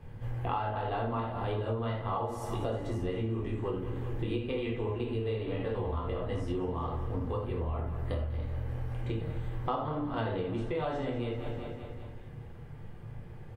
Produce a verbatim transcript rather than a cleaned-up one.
I love my I love my house because it is very beautiful. तो ये क्या, ये टोटली इररिलेवेंट है, तो वहाँ पे आपने जीरो मार्क उनको अवॉर्ड करते हैं। ठीक है, अब हम लैंग्वेज पे आ जाएंगे।